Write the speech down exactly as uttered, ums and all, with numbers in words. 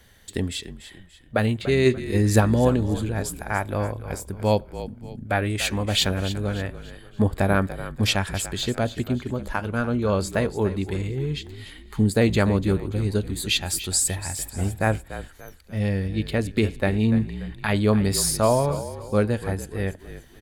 میشه. برای اینکه زمان حضور حضرت اعلی حضرت باب برای شما و شنوندگان محترم مشخص بشه، بعد بگیم که ما تقریبا الان یازده اردیبهشت پانزده جمادی الاولی هزار و دویست و شصت و سه هست. یعنی در یکی از بهترین ایام سال وارد